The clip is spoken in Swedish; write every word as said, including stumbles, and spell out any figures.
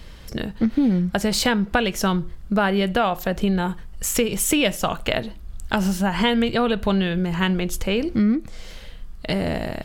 nu. Mm-hmm. Alltså jag kämpar liksom varje dag för att hinna se, se saker. Alltså så här, handmade, jag håller på nu med Handmaid's Tale. Mm. Eh,